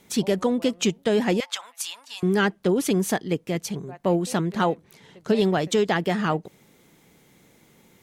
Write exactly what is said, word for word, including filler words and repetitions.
嘅攻擊絕對係一種展現壓倒性實力嘅情報滲透。佢認為最大嘅效果